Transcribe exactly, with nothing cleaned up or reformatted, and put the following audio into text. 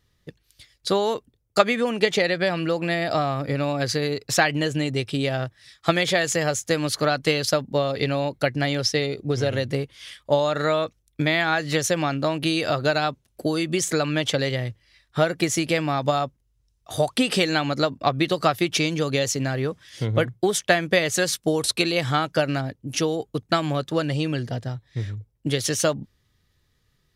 सो so, कभी भी उनके चेहरे पे हम लोग ने यू नो ऐसे सैडनेस नहीं देखी, या हमेशा ऐसे हंसते मुस्कुराते सब यू नो कठिनाइयों से गुजर रहे थे। और uh, मैं आज जैसे मानता हूँ कि अगर आप कोई भी स्लम में चले जाए, हर किसी के माँ बाप हॉकी खेलना, मतलब अभी तो काफ़ी चेंज हो गया है सिनारियो, बट उस टाइम पे ऐसे स्पोर्ट्स के लिए हाँ करना जो उतना महत्व नहीं मिलता था, जैसे सब